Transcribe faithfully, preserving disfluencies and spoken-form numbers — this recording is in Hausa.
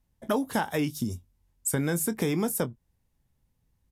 ɗauka aiki, sannan suka yi masa